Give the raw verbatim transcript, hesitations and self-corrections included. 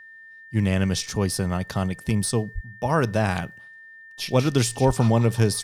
unanimous choice and iconic theme. So bar that, what did their score from one of his